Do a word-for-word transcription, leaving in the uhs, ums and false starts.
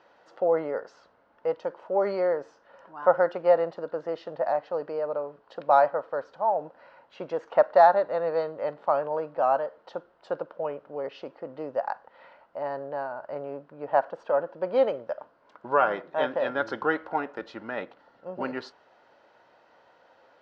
It's four years. It took four years wow. for her to get into the position to actually be able to, to buy her first home. She just kept at it and and, and finally got it to, to the point where she could do that. And uh, and you, you have to start at the beginning, though. Right, okay. and, and that's a great point that you make. Mm-hmm. When you're